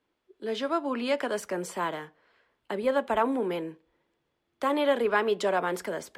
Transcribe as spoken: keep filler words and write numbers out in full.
La jove volia que descansara. Havia de parar un moment. Tant era arribar mitja hora abans que després.